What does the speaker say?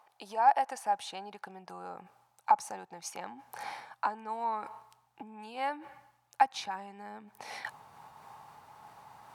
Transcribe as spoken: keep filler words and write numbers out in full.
Я это сообщение рекомендую абсолютно всем. Оно не отчаянное,